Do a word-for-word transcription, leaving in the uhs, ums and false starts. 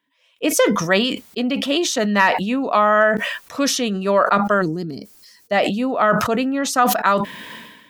it's a great indication that you are pushing your upper limit, that you are putting yourself out